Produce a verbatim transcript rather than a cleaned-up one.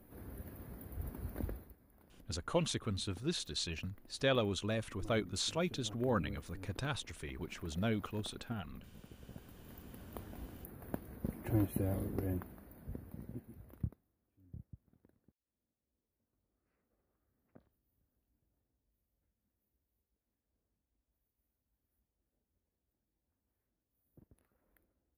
As a consequence of this decision, Stella was left without the slightest warning of the catastrophe which was now close at hand. Trying to stay out of rain.